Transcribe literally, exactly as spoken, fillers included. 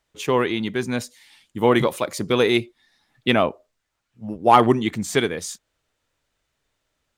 maturity in your business. You've already got flexibility. You know, why wouldn't you consider this?